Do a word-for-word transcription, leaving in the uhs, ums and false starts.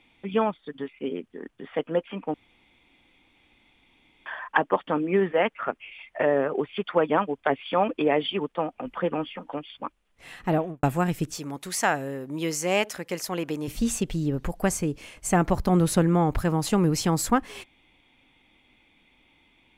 l'alliance de, ces, de, de cette médecine apporte un mieux-être euh, aux citoyens, aux patients et agit autant en prévention qu'en soins. Alors, on va voir effectivement tout ça, euh, mieux-être, quels sont les bénéfices et puis euh, pourquoi c'est, c'est important non seulement en prévention mais aussi en soins.